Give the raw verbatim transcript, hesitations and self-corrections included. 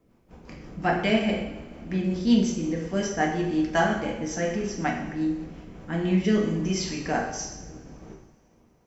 but there had been hints in the first study data that the cyclists might be unusual in these regards